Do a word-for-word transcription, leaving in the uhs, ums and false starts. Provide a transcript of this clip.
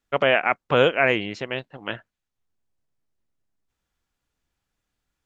ก็ไปอัพเพิร์กอะไรอย่างงี้ใช่ไหมถูกไหม